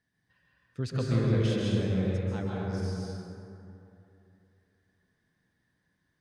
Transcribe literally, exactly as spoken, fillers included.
First couple of years I was